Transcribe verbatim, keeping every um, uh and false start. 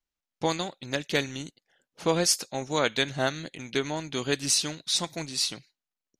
Pendant une accalmie, Forrest envoie à Dunham une demande de reddition sans condition.